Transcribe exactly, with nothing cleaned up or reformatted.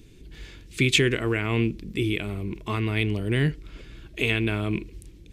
featured around the um, online learner. And um,